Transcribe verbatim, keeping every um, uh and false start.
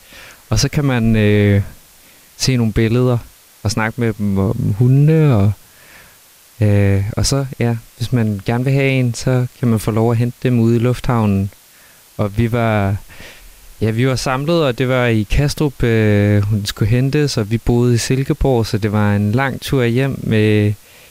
Og så kan man øh, se nogle billeder og snakke med dem om hundene. Og, øh, og så, ja, hvis man gerne vil have en, så kan man få lov at hente dem ude i lufthavnen. Og vi var, ja, vi var samlet, og det var i Kastrup, øh, hun skulle hentes, og vi boede i Silkeborg, så det var en lang tur hjem med